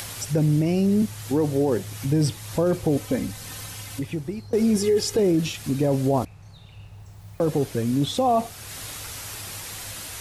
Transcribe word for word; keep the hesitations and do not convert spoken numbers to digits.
It's the main reward, this purple thing. If you beat the easier stage, you get one purple thing. You saw